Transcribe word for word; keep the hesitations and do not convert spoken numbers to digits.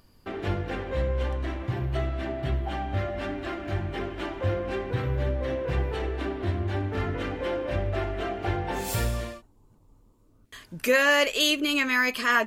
Good evening, America.